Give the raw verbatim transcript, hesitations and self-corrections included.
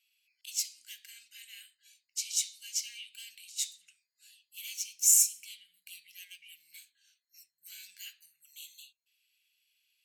Ekibuga Kampala kye kibuga kya Uganda ekikulu era kye kisinga ebibuga ebirala byonna mu ggwanga obunene.